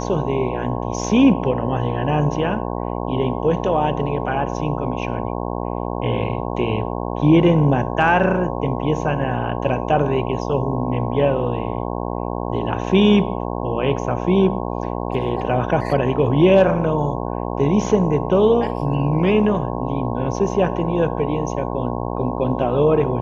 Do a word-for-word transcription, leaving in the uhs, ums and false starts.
casos de anticipo nomás de ganancia y de impuesto vas a tener que pagar cinco millones. Eh, te quieren matar, te empiezan a tratar de que sos un enviado de, de la F I P o ex A F I P, que trabajás para el gobierno, te dicen de todo menos lindo. No sé si has tenido experiencia con, con contadores o